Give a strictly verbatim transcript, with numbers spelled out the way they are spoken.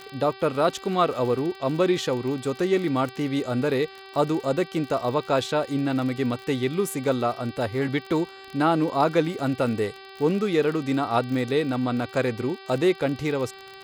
doctor Rajkumar ಅವರು ಅಂಬರೀಷ್ ಅವ್ರು ಜೊತೆಯಲ್ಲಿ ಮಾಡ್ತೀವಿ ಅಂದರೆ ಅದು ಅದಕ್ಕಿಂತ ಅವಕಾಶ ಇನ್ನ ನಮಗೆ ಮತ್ತೆ ಎಲ್ಲೂ ಸಿಗಲ್ಲ ಅಂತ ಹೇಳ್ಬಿಟ್ಟು ನಾನು ಆಗಲಿ ಅಂತಂದೆ ಒಂದು ಎರಡು ದಿನ ಆದ್ಮೇಲೆ ನಮ್ಮನ್ನ ಕರೆದ್ರು ಅದೇ ಕಂಠೀರವ